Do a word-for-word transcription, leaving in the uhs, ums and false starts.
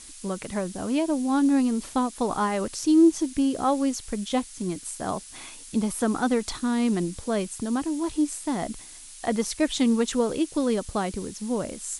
look at her, though. He had a wandering and thoughtful eye which seemed to be always projecting itself into some other time and place, no matter what he said, a description which will equally apply to his voice.